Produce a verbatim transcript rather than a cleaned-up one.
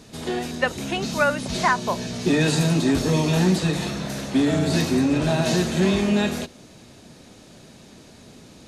The Pink Rose Chapel. Isn't it romantic? Music in the night, a dream that